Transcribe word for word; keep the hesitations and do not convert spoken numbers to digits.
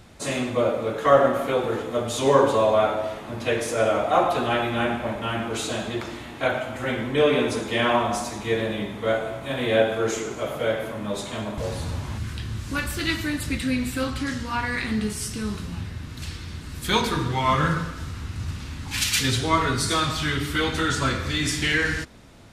But the carbon filter absorbs all that and takes that out, up to ninety-nine point nine percent. You'd have to drink millions of gallons to get any, any adverse effect from those chemicals. What's the difference between filtered water and distilled water? Filtered water is water that's gone through filters like these here.